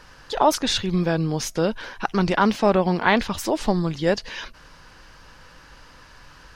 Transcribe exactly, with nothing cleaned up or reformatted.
ausgeschrieben werden musste, hat man die Anforderungen einfach so formuliert,